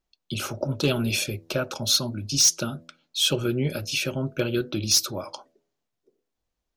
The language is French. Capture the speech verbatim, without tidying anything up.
Il faut compter en effet quatre ensembles distincts survenus à différentes périodes de l'histoire.